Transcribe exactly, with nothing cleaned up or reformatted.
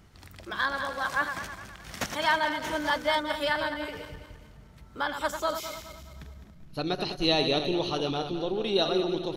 معانا بضاعة حيانا ندخلنا دين وحيانا ما نحصلش. ثمة احتياجات وخدمات ضرورية غير متوفرة